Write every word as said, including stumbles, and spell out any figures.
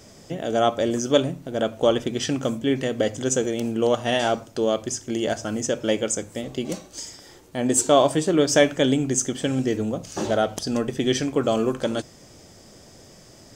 अगर आप एलिजिबल हैं, अगर आप क्वालिफिकेशन कंप्लीट है, बैचलर्स अगर इन लॉ है आप, तो आप इसके लिए आसानी से अप्लाई कर सकते हैं, ठीक है। एंड इसका ऑफिशियल वेबसाइट का लिंक डिस्क्रिप्शन में दे दूंगा, अगर आप इस नोटिफिकेशन को डाउनलोड करना